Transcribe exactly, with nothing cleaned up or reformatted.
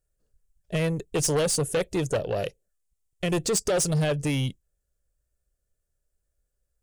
And it's less effective that way. And it just doesn't have the